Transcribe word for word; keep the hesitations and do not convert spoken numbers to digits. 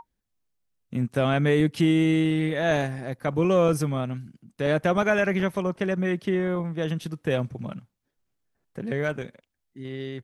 Então é meio que. É, é cabuloso, mano. Tem até uma galera que já falou que ele é meio que um viajante do tempo, mano. Tá ligado? E,